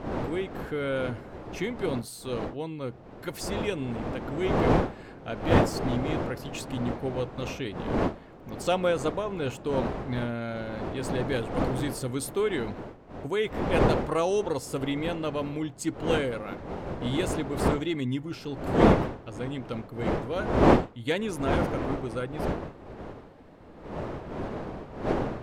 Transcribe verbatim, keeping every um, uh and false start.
Quake Champions, он ко вселенной так Quake опять не имеет практически никакого отношения. Вот самое забавное, что э, если опять же погрузиться в историю, Quake — это прообраз современного мультиплеера. И если бы в свое время не вышел Quake, а за ним там Quake два, я не знаю, в какую бы задницу